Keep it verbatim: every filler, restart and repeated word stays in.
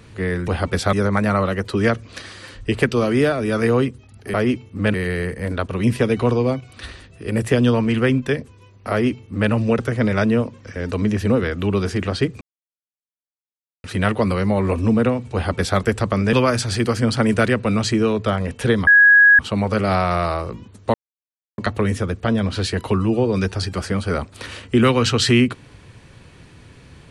que pues a pesar de mañana habrá que estudiar, y es que todavía a día de hoy hay eh, en la provincia de Córdoba, en este año dos mil veinte, hay menos muertes que en el año eh, dos mil diecinueve, duro decirlo así. Al final, cuando vemos los números, pues a pesar de esta pandemia, toda esa situación sanitaria pues no ha sido tan extrema. Somos de las pocas provincias de España, no sé si es con Lugo, donde esta situación se da. Y luego, eso sí,